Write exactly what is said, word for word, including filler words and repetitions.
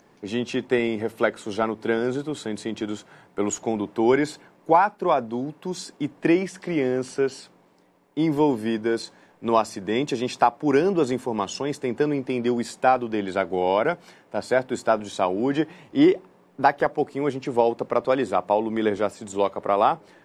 A gente tem reflexos já no trânsito, sendo sentidos pelos condutores, quatro adultos e três crianças envolvidas no acidente. A gente está apurando as informações, tentando entender o estado deles agora, tá certo? O estado de saúde, e daqui a pouquinho a gente volta para atualizar. Paulo Miller já se desloca para lá.